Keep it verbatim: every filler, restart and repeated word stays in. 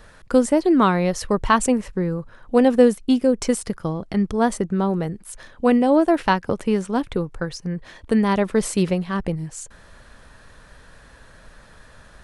Cosette and Marius were passing through one of those egotistical and blessed moments when no other faculty is left to a person than that of receiving happiness.